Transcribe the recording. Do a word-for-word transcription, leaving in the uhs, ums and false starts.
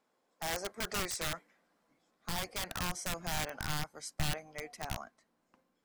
As a producer, Hyken also had an eye for spotting new talent.